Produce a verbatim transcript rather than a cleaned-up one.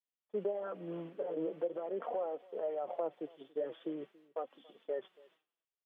چې د درباري خواست یا خواست سیاسي خواست سیاسي